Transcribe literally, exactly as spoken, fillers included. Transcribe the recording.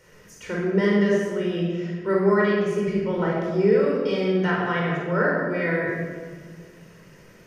It's tremendously rewarding to see people like you in that line of work where